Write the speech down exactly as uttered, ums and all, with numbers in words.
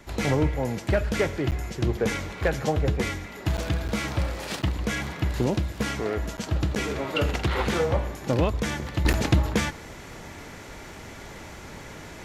On va vous prendre quatre cafés, s'il vous plaît. quatre grands cafés. C'est bon? Ouais. Ça va?